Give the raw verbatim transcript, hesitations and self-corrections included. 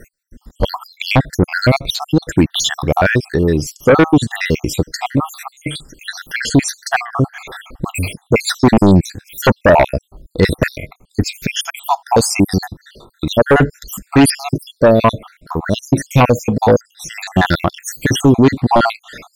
Next week's show, guys, is Thursday, September first. Basically means football. It's officially football season. We've heard preseason football, the rest is college football, and it's officially week one.